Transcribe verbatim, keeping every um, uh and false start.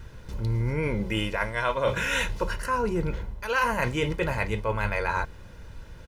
อืมดีจังครับผมปกติข้าวเย็นแล้วอาหารเย็นนี่เป็นอาหารเย็นประมาณไหนล่ะ